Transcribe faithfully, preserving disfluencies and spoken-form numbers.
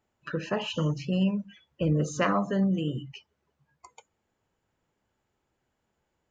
professional team in the Southern League.